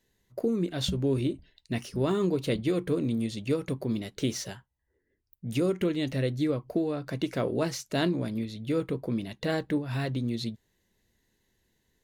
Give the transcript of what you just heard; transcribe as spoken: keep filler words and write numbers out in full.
kumi asubuhi na kiwango cha joto ni nyuzi joto kumi na tisa. Joto linatarajiwa kuwa katika wastani wa nyuzi joto kumi na tatu hadi nyuzi